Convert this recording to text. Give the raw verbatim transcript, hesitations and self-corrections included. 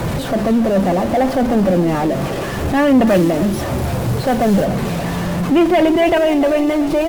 स्वतंत्र झाला, त्याला स्वातंत्र्य मिळालं. नाव इंडिपेंडन्स, स्वतंत्र. We celebrate our independence day